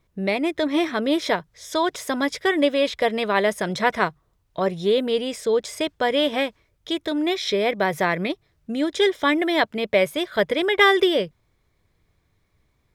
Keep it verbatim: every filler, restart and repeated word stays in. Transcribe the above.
मैंने तुम्हें हमेशा सोच समझकर निवेश करने वाला समझा था और ये मेरी सोच से परे है कि तुमने शेयर बाज़ार में म्यूचुअल फंड में अपने पैसे खतरे में डाल दिए।